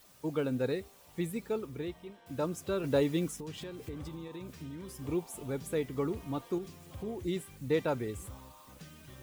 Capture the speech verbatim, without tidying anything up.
ಅವುಗಳೆಂದರೆ physical break ಇನ್, dumpster diving, social engineering, news groups ವೆಬ್ಸೈಟ್ಗಳು ಮತ್ತು ಹೂ ಈಸ್ ಡೇಟಾಬೇಸ್.